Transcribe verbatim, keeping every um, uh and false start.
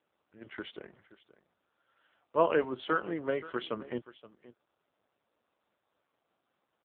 Interesting. Interesting. Well, it would certainly make for some. In-